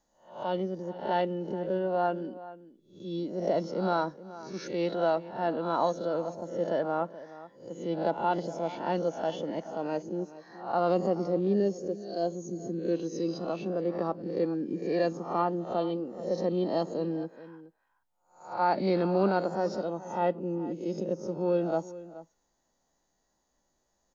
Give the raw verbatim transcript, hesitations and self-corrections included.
diese, diese kleinen, diese Bildern, die sind ja eigentlich immer zu spät oder fallen immer aus oder irgendwas passiert da immer. Deswegen, da plane ich das wahrscheinlich so zwei Stunden extra meistens. Aber wenn es halt ein Termin ist, das, das ist ein bisschen blöd. Deswegen, ich hatte auch schon überlegt gehabt, mit dem I C E dann zu fahren. Vor allem ist der Termin erst in, nee, in einem Monat. Das heißt, ich hatte noch Zeit, ein I C E-Ticket zu holen, was